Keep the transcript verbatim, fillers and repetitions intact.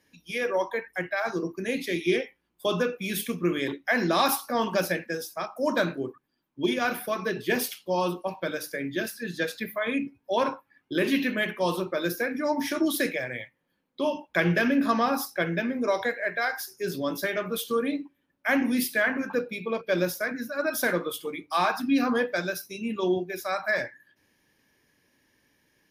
ये rocket attack रुकने चाहिए for the piece to prevail. And last का उनका सेंटेंस था quote unquote, we are for the just cause of Palestine, just is justified और legitimate cause of Palestine, जो हम शुरू से कह रहे हैं। तो condemning Hamas, condemning rocket attacks is one side of the story, and we stand with the people of Palestine is the other side of the story. आज भी हमें पैलेस्तीनी लोगों के साथ है।